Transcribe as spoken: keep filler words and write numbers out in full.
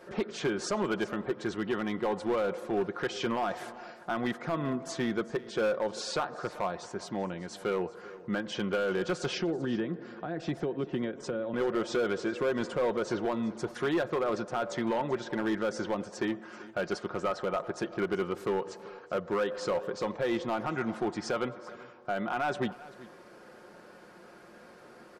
pictures, some of the different pictures we're given in God's Word for the Christian life. And we've come to the picture of sacrifice this morning, as Phil mentioned earlier. Just a short reading. I actually thought, looking at uh, on the order of service, it's Romans twelve verses one to three. I thought that was a tad too long. We're just going to read verses one to two, uh, just because that's where that particular bit of the thought uh, breaks off. It's on page nine hundred forty-seven. Um, and as we...